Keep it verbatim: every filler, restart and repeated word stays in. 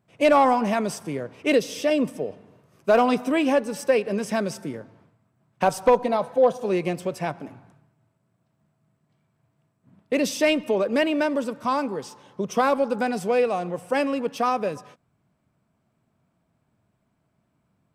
in our own hemisphere. It is shameful that only three heads of state in this hemisphere have spoken out forcefully against what's happening. It is shameful that many members of Congress who traveled to Venezuela and were friendly with Chavez